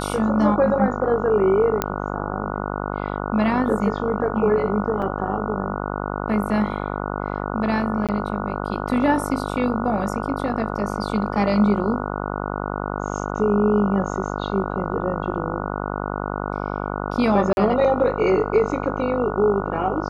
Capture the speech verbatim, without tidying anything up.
Deixa eu dar uma coisa mais brasileira, quem sabe? Brasileira. Já assiste muita coisa, muito enlatado, né? Pois é. Brasileira, deixa eu ver aqui. Tu já assistiu... Bom, esse aqui tu já deve ter assistido Carandiru. Sim, assisti Carandiru. Que obra? Mas eu não lembro. Esse que eu tenho o Drauzio,